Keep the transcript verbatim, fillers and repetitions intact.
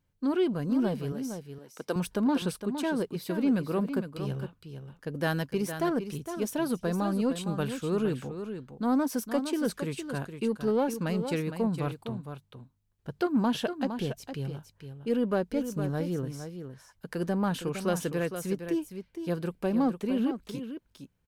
Но рыба не ловилась, потому что Маша скучала и все время громко пела. Когда она перестала петь, я сразу поймал не очень большую рыбу, но она соскочила с крючка и уплыла с моим червяком во рту. Потом Маша Потом опять Маша пела, пела, и рыба опять и рыба не ловилась. Не ловилась. А когда Маша когда ушла Маша собирать ушла цветы, цветы, я вдруг поймал я вдруг три рыбки, рыбки